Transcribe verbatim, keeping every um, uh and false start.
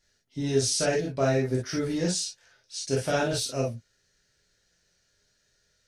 He is cited by Vitruvius, Stephanus of